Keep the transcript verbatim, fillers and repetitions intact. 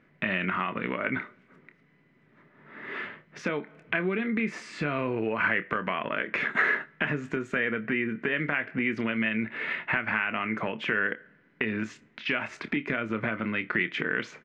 in Hollywood. So I wouldn't be so hyperbolic as to say that these, the impact these women have had on culture is just because of Heavenly Creatures.